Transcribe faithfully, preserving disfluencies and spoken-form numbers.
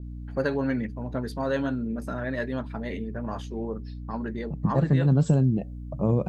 اخواتي اكبر مني، فهم كانوا بيسمعوا دايما مثلا اغاني قديمه لحماقي، تامر عاشور، عمرو دياب. انت عمرو عارف ان انا دياب مثلا، اه